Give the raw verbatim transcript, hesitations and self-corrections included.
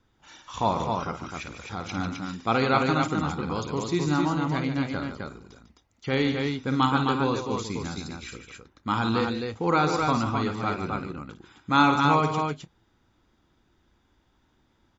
خار خفیف شد. هرچند برای رفتنش به محل بازپرسی زمانی تعیین نکرده بودند. کی به محل بازپرسی نزدیک شد. محله پر از خانه‌های فقیرانه بود. مردها